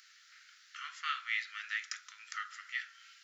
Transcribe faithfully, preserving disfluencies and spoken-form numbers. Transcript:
How far away is Mandai Tekong Park from here?